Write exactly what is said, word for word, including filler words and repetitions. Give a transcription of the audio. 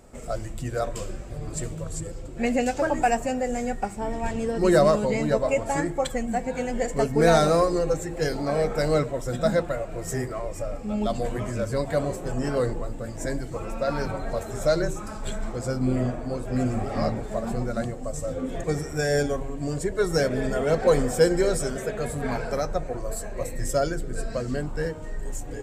a liquidarlo en un cien por ciento. Mencionó que a comparación del año pasado han ido muy abajo, muy abajo. ¿Qué tal sí. porcentaje tienen ustedes pues calculado? Mira, no, no, así que no tengo el porcentaje, pero pues sí, no, o sea, la, la movilización que hemos tenido en cuanto a incendios forestales o pastizales, pues es muy, muy mínima, ¿no? A comparación del año pasado. Pues de los municipios de vulnerabilidad por incendios, en este caso es Maltrata por los pastizales principalmente, este,